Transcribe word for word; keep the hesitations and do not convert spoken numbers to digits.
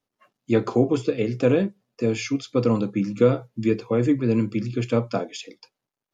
Jakobus der Ältere, der Schutzpatron der Pilger, wird häufig mit einem Pilgerstab dargestellt.